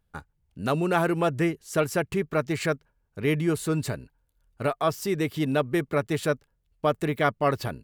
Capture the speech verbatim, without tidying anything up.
नमुनाहरूमध्ये सडसट्ठी प्रतिसत रेडियो सुन्छन् र अस्सीदेखि नब्बे प्रतिसत पत्रिका पढ्छन्।